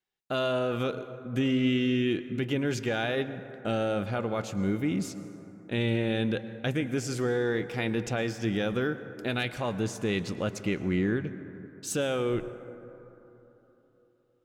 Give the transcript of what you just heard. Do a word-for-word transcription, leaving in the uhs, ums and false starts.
of the beginner's guide of how to watch movies. And I think this is where it kind of ties together. And I call this stage Let's Get Weird. So